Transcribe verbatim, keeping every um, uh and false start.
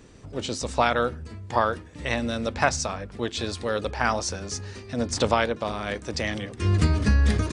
which is the flatter part, and then the Pest side, which is where the palace is, and it's divided by the Danube.